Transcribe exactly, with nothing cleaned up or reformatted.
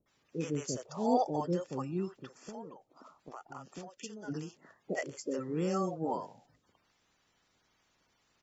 It is a tall order for you to follow, but unfortunately, that is the real world.